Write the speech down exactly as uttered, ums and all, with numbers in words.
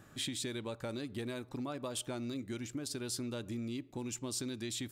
İçişleri Bakanı, Genelkurmay Başkanı'nın görüşme sırasında dinleyip konuşmasını deşifre